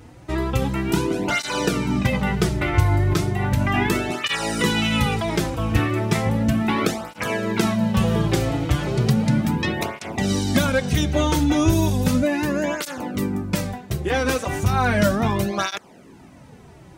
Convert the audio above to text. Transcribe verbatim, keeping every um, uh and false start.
Gotta keep on moving. Yeah, there's a fire on my